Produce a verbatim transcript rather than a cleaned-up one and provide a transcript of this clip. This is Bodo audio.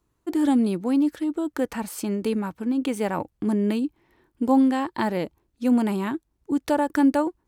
धोरोमनि बयनिख्रुइबो गोथारसिन दैमाफोरनि गेजेराव मोननै, गंगा आरो यमुनाया उत्तराखन्डआव